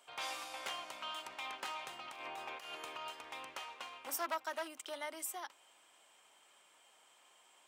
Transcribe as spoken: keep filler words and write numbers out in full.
Musobaqada yutganlar esa